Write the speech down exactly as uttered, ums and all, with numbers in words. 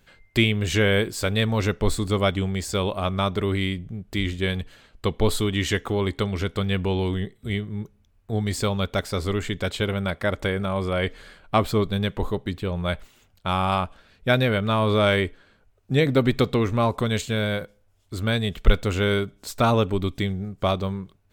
tým, že sa nemôže posudzovať úmysel a na druhý týždeň to posúdi, že kvôli tomu, že to nebolo úmyselné, tak sa zruší tá červená karta, je naozaj absolútne nepochopiteľné. A ja neviem, naozaj niekto by toto už mal konečne zmeniť, pretože stále budú tým pádom